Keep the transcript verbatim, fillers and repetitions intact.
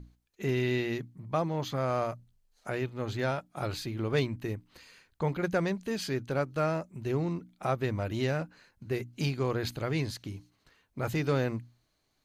Eh, vamos a, a irnos ya al siglo veinte. Concretamente se trata de un Ave María de Igor Stravinsky, nacido en